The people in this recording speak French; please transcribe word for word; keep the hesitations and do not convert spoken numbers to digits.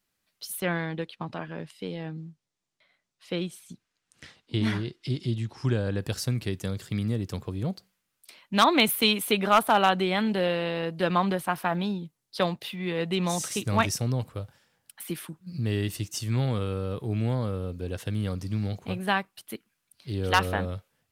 Puis c'est un documentaire euh, fait, euh, fait ici. Et, et, et du coup, la, la personne qui a été incriminée, elle était encore vivante? Non, mais c'est, c'est grâce à l'A D N de, de membres de sa famille qui ont pu euh, démontrer. C'est un ouais. descendant, quoi. C'est fou. Mais effectivement, euh, au moins, euh, bah, la famille a un dénouement, quoi. Exact. Puis, et, euh, la femme.